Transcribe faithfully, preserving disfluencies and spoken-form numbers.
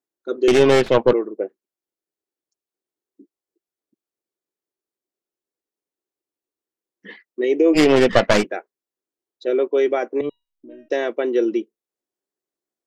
कब दे दिया मैंने सौ करोड़ रुपए? नहीं दोगी, मुझे पता ही था। चलो कोई बात नहीं, मिलते हैं अपन जल्दी।